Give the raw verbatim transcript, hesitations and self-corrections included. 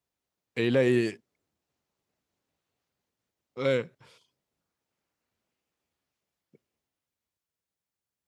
Et là et ouais.